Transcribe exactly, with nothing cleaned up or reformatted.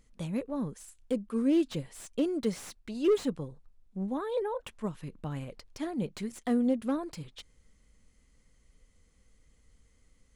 There it was. Egregious, indisputable. Why not profit by it? Turn it to its own advantage.